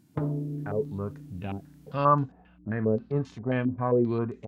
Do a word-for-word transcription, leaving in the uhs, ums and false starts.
outlook dot com. I'm on Instagram, Hollywood